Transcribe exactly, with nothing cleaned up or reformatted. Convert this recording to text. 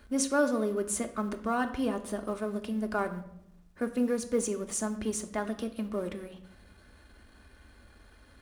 Miss Rosalie would sit on the broad piazza overlooking the garden, her fingers busy with some piece of delicate embroidery.